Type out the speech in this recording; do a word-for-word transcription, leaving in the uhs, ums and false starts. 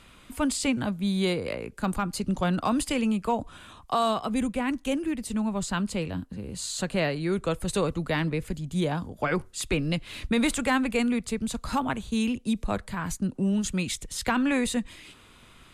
Sind, og vi øh, kom frem til den grønne omstilling i går, og, og vil du gerne genlytte til nogle af vores samtaler, øh, så kan jeg jo godt forstå, at du gerne vil, fordi de er røvspændende. Men hvis du gerne vil genlytte til dem, så kommer det hele i podcasten Ugens Mest Skamløse.